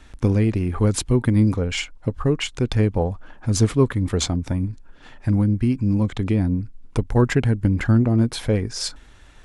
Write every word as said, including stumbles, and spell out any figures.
The lady, who had spoken English, approached the table as if looking for something, and when Beaton looked again, the portrait had been turned on its face.